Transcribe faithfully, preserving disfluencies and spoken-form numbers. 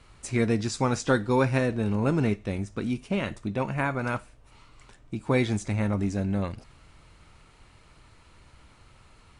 Here they just want to start, go ahead and eliminate things, but you can't. We don't have enough equations to handle these unknowns.